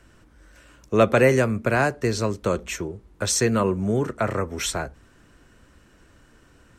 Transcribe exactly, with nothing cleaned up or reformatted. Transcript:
L'aparell emprat és el totxo, essent el mur arrebossat.